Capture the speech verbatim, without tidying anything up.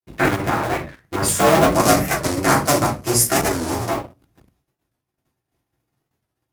di cannotare, ma solo dopo aver camminato Battista del Muro.